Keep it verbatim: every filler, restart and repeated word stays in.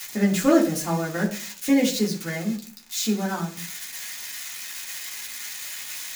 The ventriloquist, however, finished his brim. She went on.